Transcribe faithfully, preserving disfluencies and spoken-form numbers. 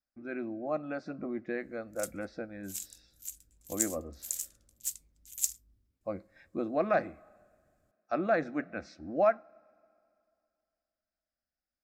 If there is one lesson to be taken, that lesson is forgive others. Okay. Because wallahi, Allah is witness. What